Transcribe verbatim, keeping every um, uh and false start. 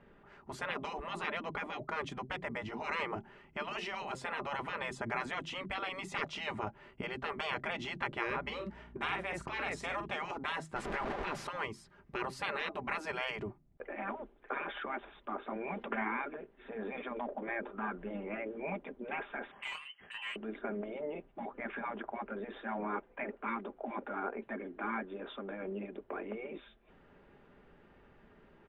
O senador Mozarildo Cavalcante, do P T B de Roraima, elogiou a senadora Vanessa Graziotin pela iniciativa. Ele também acredita que a ABIN deve esclarecer o teor destas preocupações para o Senado brasileiro. Eu acho essa situação muito grave. Se exige um documento da ABIN, é muito necessário do examine, porque afinal de contas isso é um atentado contra a integridade e a soberania do país.